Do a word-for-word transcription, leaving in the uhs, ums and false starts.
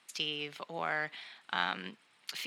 Steve or um,